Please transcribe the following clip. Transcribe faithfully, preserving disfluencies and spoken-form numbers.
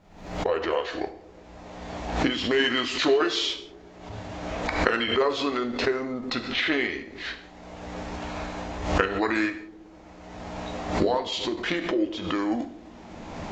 by Joshua. He's made his choice, and he doesn't intend to change. And what he wants the people to do